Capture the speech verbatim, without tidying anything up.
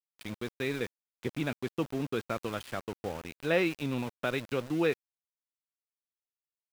cinque Stelle, che fino a questo punto è stato lasciato fuori. Lei in uno spareggio a due